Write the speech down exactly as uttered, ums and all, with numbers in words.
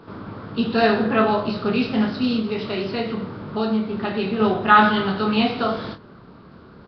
I to je upravo iskorišteno, svi izvještaji, sve su podnijeti kad je bilo upražnjeno to mjesto.